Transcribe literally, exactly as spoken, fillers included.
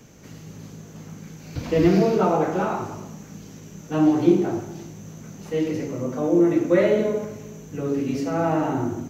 Tenemos la balaclava, la monjita, es el que se coloca uno en el cuello, lo utiliza